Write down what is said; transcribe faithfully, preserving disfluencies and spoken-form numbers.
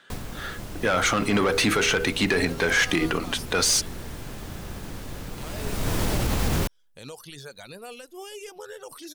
ja schon innovative Strategie dahinter steht und das ενόχλησε κανένα, λέει του, ε, μου ενόχλησε